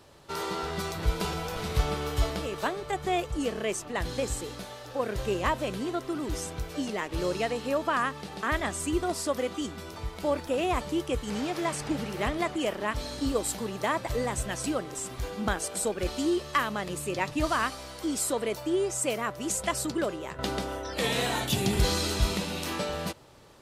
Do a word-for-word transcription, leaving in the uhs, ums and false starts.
Levántate y resplandece, porque ha venido tu luz, y la gloria de Jehová ha nacido sobre ti. Porque he aquí que tinieblas cubrirán la tierra, y oscuridad las naciones. Mas sobre ti amanecerá Jehová, y sobre ti será vista su gloria. He aquí